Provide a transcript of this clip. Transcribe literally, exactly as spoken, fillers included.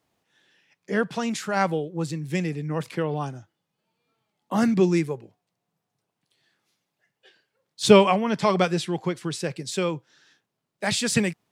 Airplane travel was invented in North Carolina. Unbelievable. So I want to talk about this real quick for a second. So that's just an